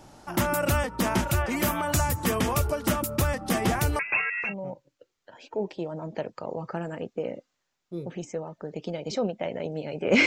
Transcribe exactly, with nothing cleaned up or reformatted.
あの、飛行機は何たるかわからないで、うん、オフィスワークできないでしょみたいな意味合いで